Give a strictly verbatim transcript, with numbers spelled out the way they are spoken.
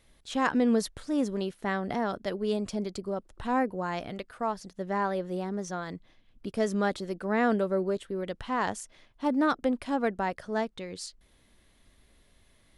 Chapman was pleased when he found out that we intended to go up the Paraguay and across into the valley of the Amazon, because much of the ground over which we were to pass had not been covered by collectors.